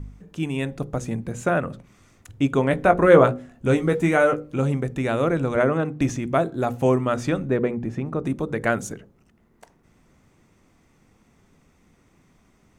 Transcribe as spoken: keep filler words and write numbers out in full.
quinientos pacientes sanos. Y con esta prueba, los, investigador, los investigadores lograron anticipar la formación de veinticinco tipos de cáncer.